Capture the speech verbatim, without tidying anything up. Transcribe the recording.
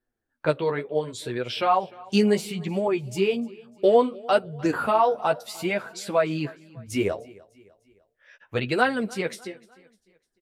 который он совершал, и на седьмой день он отдыхал от всех своих дел. В оригинальном тексте